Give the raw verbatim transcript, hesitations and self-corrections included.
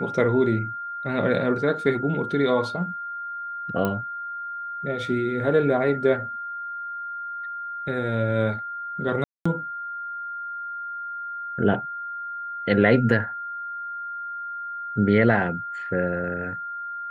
واختارهولي. انا أنا قلت لك في هجوم، قلت لي اه صح. اه. ماشي، هل اللعيب ده آه جرناتشو؟ لا. اللعيب ده بيلعب في